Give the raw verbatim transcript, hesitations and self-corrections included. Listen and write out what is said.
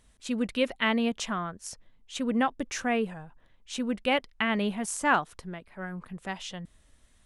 She would give Annie a chance. She would not betray her. She would get Annie herself to make her own confession.